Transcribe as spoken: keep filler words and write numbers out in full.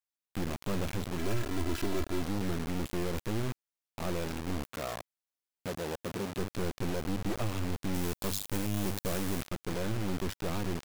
فيما قال حزب الله أنه شنت هجوما بمسيرتين على الموقع هذا، وقد ردت تل أبيب بأعنف قصف مدفعي حتى الآن منذ اشتعال